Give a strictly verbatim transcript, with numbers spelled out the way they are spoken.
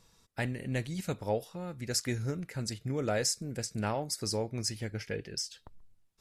Ein Energieverbraucher wie das Gehirn kann sich nur leisten, wessen Nahrungsversorgung sichergestellt ist.